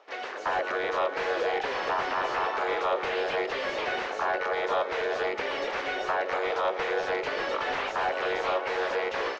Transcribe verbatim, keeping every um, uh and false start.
I dream of music. I dream of music. I dream of music. I dream of music. I dream of music.